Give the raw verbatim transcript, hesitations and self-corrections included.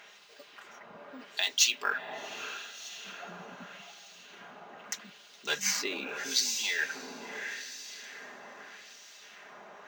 and cheaper. Let's see who's in here.